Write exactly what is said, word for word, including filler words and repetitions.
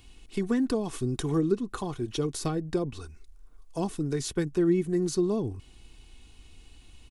He went often to her little cottage outside Dublin. Often they spent their evenings alone.